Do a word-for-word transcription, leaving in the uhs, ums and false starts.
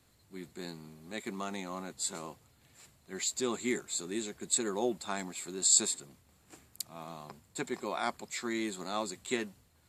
we've been making money on it, so they're still here. So these are considered old timers for this system. Um, typical apple trees when I was a kid,